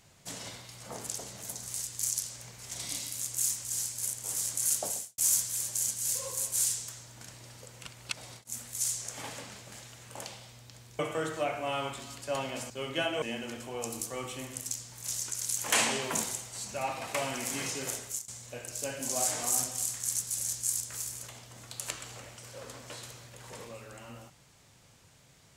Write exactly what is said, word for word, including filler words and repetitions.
Our first black line, which is telling us, so we've gotten to the end of the coil is approaching. We'll stop applying adhesive at the second black line. Coil it around.